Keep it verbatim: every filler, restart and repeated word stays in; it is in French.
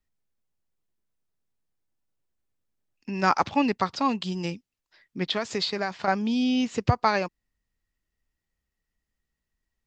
Non, après, on est parti en Guinée. Mais tu vois, c'est chez la famille, c'est pas pareil.